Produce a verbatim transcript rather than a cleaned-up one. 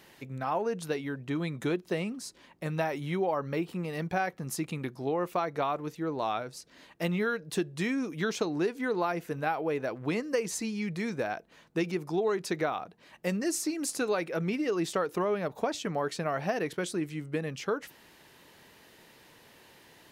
Acknowledge that you're doing good things and that you are making an impact and seeking to glorify God with your lives. And you're to do, you're to live your life in that way that when they see you do that, they give glory to God. And this seems to like immediately start throwing up question marks in our head, especially if you've been in church.